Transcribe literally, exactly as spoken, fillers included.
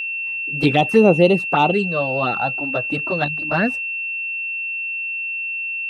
¿Llegaste a hacer sparring o a, a combatir con alguien más?